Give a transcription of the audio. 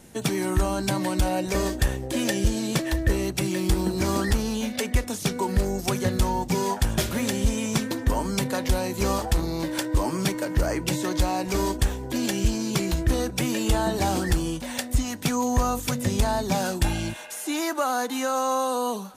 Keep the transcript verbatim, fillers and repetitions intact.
If we run, I'm on a low key. Baby, you know me. They get us to go move where you no go. Green, come make a drive your mm, come make a drive this so jalo. Baby, allow me tip you off with the alawi. See body, oh.